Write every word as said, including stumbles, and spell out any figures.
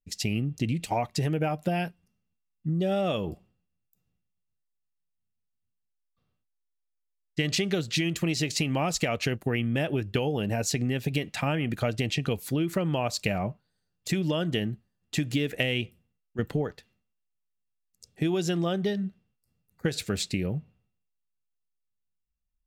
sixteen. Did you talk to him about that? No. Danchenko's June twenty sixteen Moscow trip, where he met with Dolan, had significant timing because Danchenko flew from Moscow to London to give a report. Who was in London? Christopher Steele.